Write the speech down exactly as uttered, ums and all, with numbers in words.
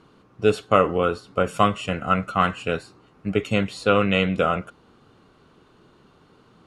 This part was, by function, unconscious, and became so named the unconscious.